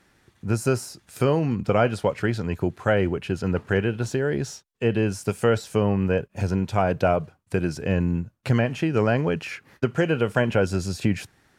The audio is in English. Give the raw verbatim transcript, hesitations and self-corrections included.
There's this film that I just watched recently called Prey, which is in the Predator series. It is the first film that has an entire dub that is in Comanche, the language. The Predator franchise is this huge